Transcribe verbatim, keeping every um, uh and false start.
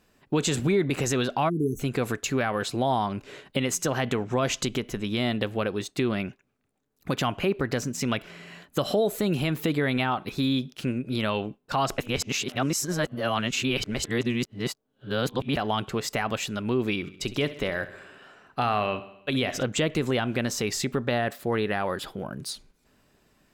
which is weird because it was already, I think, over two hours long, and it still had to rush to get to the end of what it was doing, which on paper doesn't seem like the whole thing. Him figuring out he can, you know, cause does be that long to establish in the movie to get there. Uh, but yes, objectively, I'm gonna say Superbad, forty-eight hours, Horns.